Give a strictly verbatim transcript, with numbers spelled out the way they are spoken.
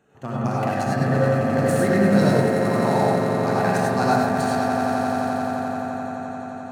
Podcast Network. Free